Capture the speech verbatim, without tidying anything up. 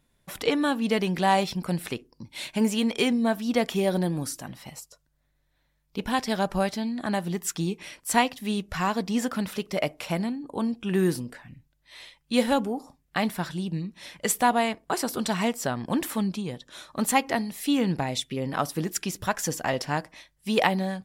oft immer wieder den gleichen Konflikten, hängen sie in immer wiederkehrenden Mustern fest. Die Paartherapeutin Anna Wilitzki zeigt, wie Paare diese Konflikte erkennen und lösen können. Ihr Hörbuch Einfach lieben ist dabei äußerst unterhaltsam und fundiert und zeigt an vielen Beispielen aus Wilitzkis Praxisalltag, wie eine